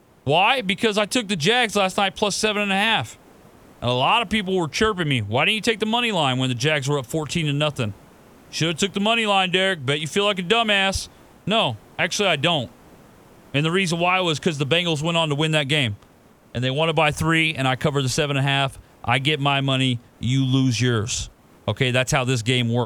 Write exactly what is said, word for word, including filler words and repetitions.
Why? Because I took the Jags last night plus seven and a half. And a lot of people were chirping me. Why didn't you take the money line when the Jags were up fourteen to nothing? Should have took the money line, Derek. Bet you feel like a dumbass. No, actually I don't. And the reason why was because the Bengals went on to win that game. And they won it by three, and I covered the seven and a half. I get my money, you lose yours. Okay, that's how this game works.